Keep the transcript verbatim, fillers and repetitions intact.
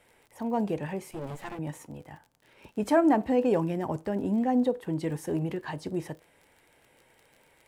성관계를 할 수 있는 사람이었습니다. 이처럼 남편에게 영애는 어떤 인간적 존재로서 의미를 가지고 있었다.